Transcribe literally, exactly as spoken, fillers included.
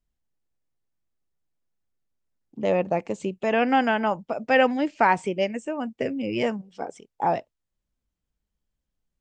De verdad que sí, pero no, no, no, p- pero muy fácil, en ese momento de mi vida es muy fácil. A ver,